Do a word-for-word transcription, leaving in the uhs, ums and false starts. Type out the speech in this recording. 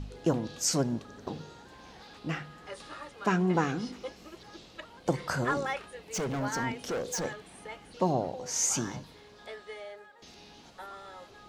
用尊，那帮忙都可以，这拢种叫做布施。